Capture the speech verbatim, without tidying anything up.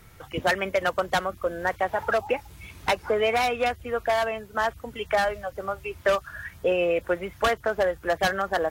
porque usualmente no contamos con una casa propia, acceder a ella ha sido cada vez más complicado y nos hemos visto eh, pues dispuestos a desplazarnos a las